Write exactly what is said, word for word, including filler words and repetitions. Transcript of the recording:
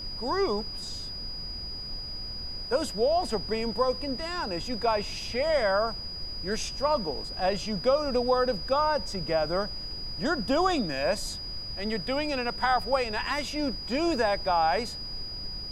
groups, those walls are being broken down as you guys share your struggles. As you go to the Word of God together, you're doing this, and you're doing it in a powerful way. And as you do that, guys,